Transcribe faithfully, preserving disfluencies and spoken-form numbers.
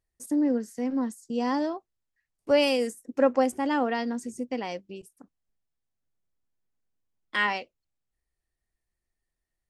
Esta me gusta demasiado. Pues, propuesta laboral, no sé si te la he visto. A ver,